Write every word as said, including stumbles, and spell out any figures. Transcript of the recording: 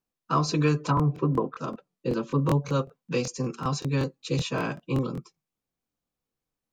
Alsager Town Football Club is a football club based in Alsager, Cheshire, England.